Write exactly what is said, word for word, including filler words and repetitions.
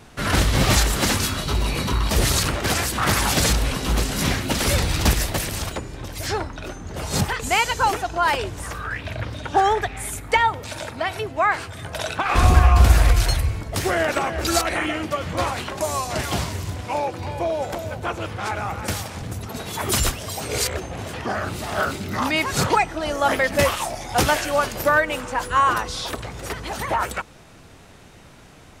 Medical supplies! Hold still! Let me work! Where the bloody Uber Crush boy? Oh, four! It doesn't matter! Burn, burn, move quickly, Lumberboots! Unless you want burning to ash!